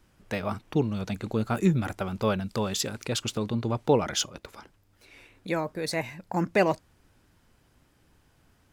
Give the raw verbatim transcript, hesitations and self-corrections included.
ei vaan tunnu jotenkin kuitenkaan ymmärtävän toinen toisia, että keskustelu tuntuu vaan polarisoituvan. Joo, kyllä se on pelottaa.